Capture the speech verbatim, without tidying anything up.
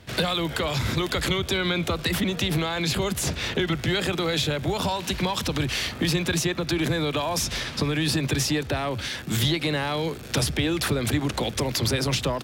Ja, Luca, Luca Knutti, wir müssen da definitiv noch einmal kurz über Bücher. Du hast Buchhaltung gemacht, aber uns interessiert natürlich nicht nur das, sondern uns interessiert auch, wie genau das Bild von dem Fribourg-Gotteron zum Saisonstart